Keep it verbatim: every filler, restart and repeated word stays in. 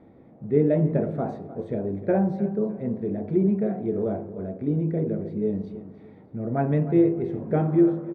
de la interfase, o sea, del tránsito entre la clínica y el hogar, o la clínica y la residencia. Normalmente esos cambios